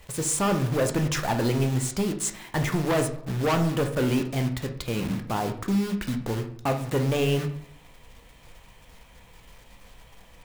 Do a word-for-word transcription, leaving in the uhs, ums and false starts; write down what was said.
It's a son who has been traveling in the States and who was wonderfully entertained by two people of the name